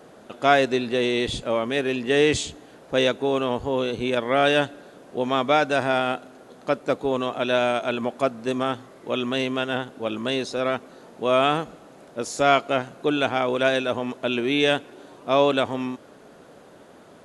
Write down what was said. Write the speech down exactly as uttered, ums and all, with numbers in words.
قائد الجيش أو أمير الجيش فيكون هي الراية، وما بعدها قد تكون على المقدمة والميمنة والميسرة والساقة، كل هؤلاء لهم ألوية أو لهم